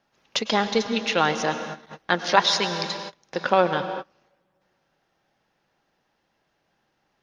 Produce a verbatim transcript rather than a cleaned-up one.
took out his neutralizer, and flash-singed the coroner.